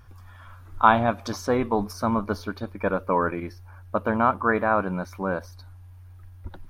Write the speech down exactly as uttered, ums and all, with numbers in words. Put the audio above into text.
I have disabled some of the certificate authorities, but they're not grayed out in this list.